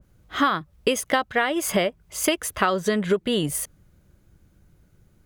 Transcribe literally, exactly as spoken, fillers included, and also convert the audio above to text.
हाँ, इसका प्राइस है सिक्स थाउज़ेंड रुपीज़।